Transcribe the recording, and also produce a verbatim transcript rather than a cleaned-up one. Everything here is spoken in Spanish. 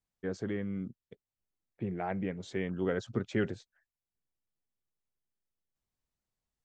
hacer en Finlandia, no sé, en lugares súper chéveres.